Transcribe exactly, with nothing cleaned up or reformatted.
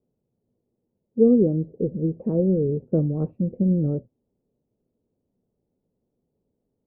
Williams is retiree from Washington, North